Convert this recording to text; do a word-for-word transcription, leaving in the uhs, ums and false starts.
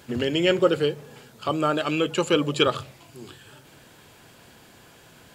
mais ni ngeen ko defee xam naa ne am na cofeel bu ci rax